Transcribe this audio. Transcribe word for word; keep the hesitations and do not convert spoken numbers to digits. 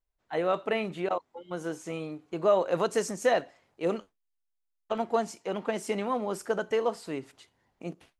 Aí eu aprendi algumas assim, igual, eu vou te ser sincero, eu, eu não conheci, eu não conhecia nenhuma música da Taylor Swift.